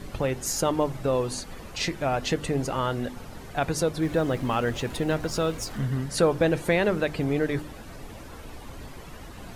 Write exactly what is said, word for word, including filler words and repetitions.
played some of those ch- uh, chiptunes on episodes we've done, like modern chiptune episodes. Mm-hmm. So I've been a fan of that community